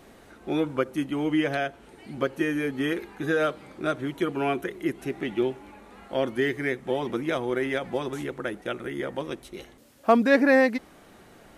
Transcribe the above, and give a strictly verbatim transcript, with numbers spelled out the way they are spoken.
ਉਹ ਬੱਚੇ ਜੋ ਵੀ ਹੈ ਬੱਚੇ ਜੇ ਕਿਸੇ ਦਾ ਫਿਊਚਰ ਬਣਾਉਣ ਤੇ ਇੱਥੇ ਭੇਜੋ और देख रेख बहुत बढ़िया हो रही है, बहुत बढ़िया पढ़ाई चल रही है, बहुत अच्छी है। हम देख रहे हैं कि